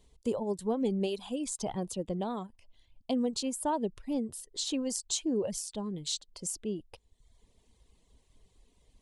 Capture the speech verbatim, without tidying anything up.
The old woman made haste to answer the knock, and when she saw the prince, she was too astonished to speak.